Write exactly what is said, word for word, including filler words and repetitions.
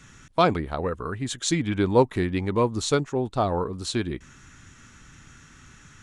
Finally, however, he succeeded in locating above the central tower of the city.